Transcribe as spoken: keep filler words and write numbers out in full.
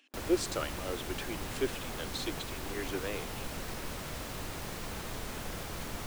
At this time I was between fifteen and sixteen years of age.